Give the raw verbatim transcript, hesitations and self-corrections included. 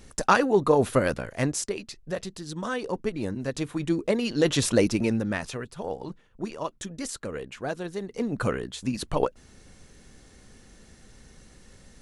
I will go further and state that it is my opinion that if we do any legislating in the matter at all, we ought to discourage rather than encourage these poets.